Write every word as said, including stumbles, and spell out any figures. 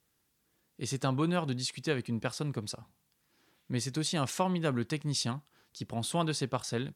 Et c'est un bonheur de discuter avec une personne comme ça. Mais c'est aussi un formidable technicien qui prend soin de ses parcelles